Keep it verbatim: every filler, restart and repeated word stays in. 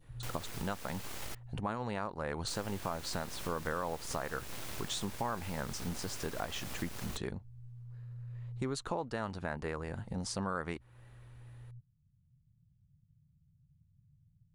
cost me nothing, and my only outlay was seventy-five cents for a barrel of cider, which some farmhands insisted I should treat them to. He was called down to Vandalia in the summer of eight.